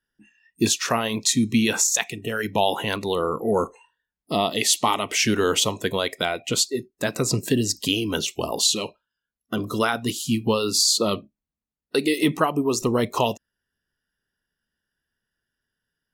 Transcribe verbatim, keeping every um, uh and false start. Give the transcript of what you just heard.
is trying to be a secondary ball handler or uh, a spot-up shooter or something like that. Just it, that doesn't fit his game as well. So I'm glad that he was, uh, like it, it probably was the right call.